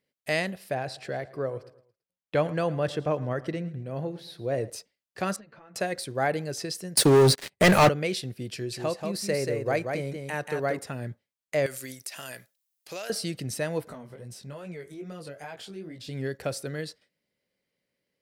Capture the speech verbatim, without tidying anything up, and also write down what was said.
and fast-track growth. Don't know much about marketing? No sweat. Constant Contact's writing assistant tools and automation features help, help you say, say the right, right thing, thing at the right time every time. Plus, you can send with confidence, knowing your emails are actually reaching your customers